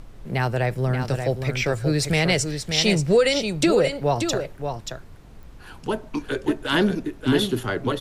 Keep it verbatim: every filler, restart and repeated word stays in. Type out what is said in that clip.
Now that I've learned the full picture of who this man is, she wouldn't do it, Walter. What? Uh, I'm mystified. What